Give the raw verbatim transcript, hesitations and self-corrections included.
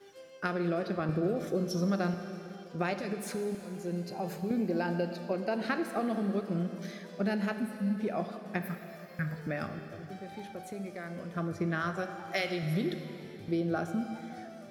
Aber die Leute waren doof und so sind wir dann weitergezogen und sind auf Rügen gelandet. Und dann hatte ich es auch noch im Rücken. Und dann hatten es irgendwie auch einfach keinen Bock mehr. Und dann sind wir viel spazieren gegangen und haben uns die Nase, äh, den Wind wehen lassen.